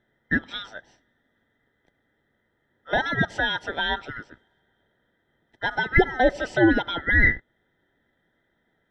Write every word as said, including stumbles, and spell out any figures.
in Jesus. Many would say it's evangelism, and they wouldn't necessarily agree.